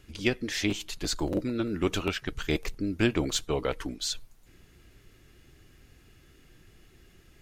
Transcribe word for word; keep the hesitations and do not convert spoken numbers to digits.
privilegierten Schicht des gehobenen, lutherisch geprägten Bildungsbürgertums.